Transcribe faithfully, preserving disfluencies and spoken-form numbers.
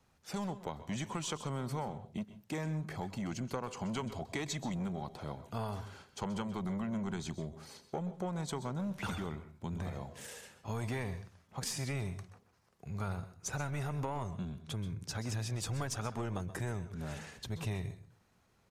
세훈 오빠 뮤지컬 시작하면서 이 깬 벽이 요즘 따라 점점 더 깨지고 있는 것 같아요. 아. 점점 더 능글능글해지고 뻔뻔해져가는 비결 뭔가요? 네. 어 이게 확실히 뭔가 사람이 한번 음. 좀 자기 자신이 정말 작아 보일 만큼 네. 좀 이렇게